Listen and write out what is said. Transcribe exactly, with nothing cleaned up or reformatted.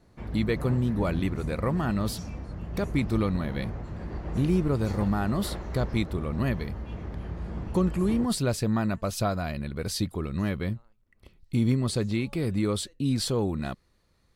Y ve conmigo al libro de Romanos, capítulo nueve. Libro de Romanos, capítulo nueve. Concluimos la semana pasada en el versículo nueve, y vimos allí que Dios hizo una